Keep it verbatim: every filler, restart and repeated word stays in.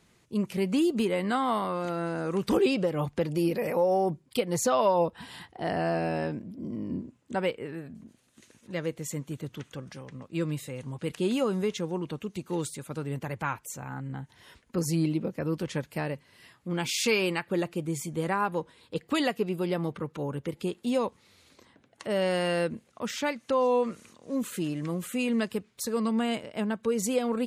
incredibile, no? Ruto Libero, per dire, o che ne so, eh, vabbè, le avete sentite tutto il giorno. Io mi fermo, perché io invece ho voluto a tutti i costi, ho fatto diventare pazza Anna Posillipo, che ha dovuto cercare una scena, quella che desideravo e quella che vi vogliamo proporre, perché io eh, ho scelto un film, un film che secondo me è una poesia, un